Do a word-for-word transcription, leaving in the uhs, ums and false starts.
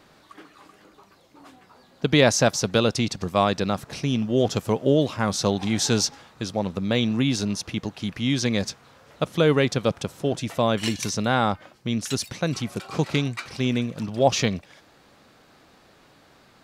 The B S F's ability to provide enough clean water for all household uses is one of the main reasons people keep using it. A flow rate of up to forty-five litres an hour means there's plenty for cooking, cleaning and washing.